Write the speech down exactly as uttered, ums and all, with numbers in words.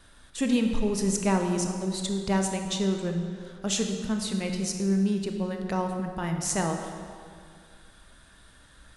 Should he impose his galleys on those two dazzling children, or should he consummate his irremediable engulfment by himself?